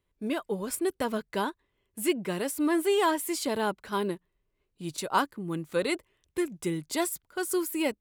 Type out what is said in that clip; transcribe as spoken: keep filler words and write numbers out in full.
مےٚ اوس نہٕ توقع ز گرس منٛزٕے آسہ شراب خانہ۔ یہ چھ اکھ منفرد تہٕ دلچسپ خصوصیت۔